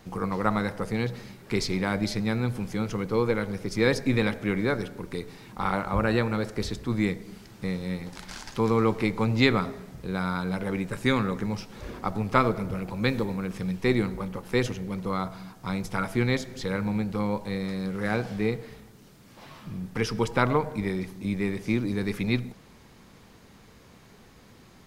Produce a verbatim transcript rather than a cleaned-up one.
Un cronograma de actuaciones que se irá diseñando en función sobre todo de las necesidades y de las prioridades, porque ahora ya una vez que se estudie eh, todo lo que conlleva la, la rehabilitación, lo que hemos apuntado tanto en el convento como en el cementerio en cuanto a accesos, en cuanto a, a instalaciones, será el momento eh, real de presupuestarlo y de, y de decir y de definir